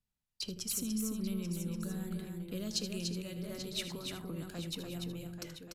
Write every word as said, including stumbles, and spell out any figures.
kye kisinga obunene mu Uganda era kigendera ddala tekikoona ku bikajjo bya Medda.